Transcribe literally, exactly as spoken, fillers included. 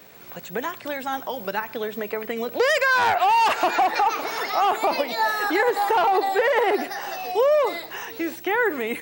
Put your binoculars on. Oh, binoculars make everything look bigger. Oh, oh you're so big. Woo, you scared me.